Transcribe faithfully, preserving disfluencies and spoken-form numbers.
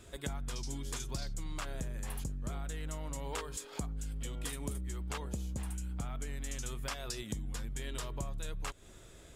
I got the boots just black to match. Riding on a horse, ha, you can whip your Porsche. I been in the valley, you ain't been up off that porch.